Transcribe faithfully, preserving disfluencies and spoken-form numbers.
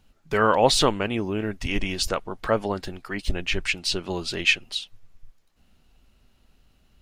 There are also many lunar deities that were prevalent in Greek and Egyptian civilizations.